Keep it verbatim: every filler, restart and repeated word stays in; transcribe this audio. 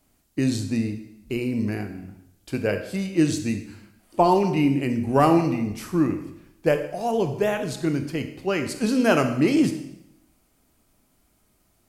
is the amen to that. He is the founding and grounding truth, that all of that is going to take place. Isn't that amazing?